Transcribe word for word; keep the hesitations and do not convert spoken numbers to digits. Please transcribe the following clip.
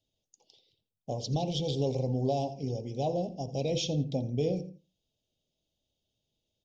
Els marges del remolar i la vidala apareixen també.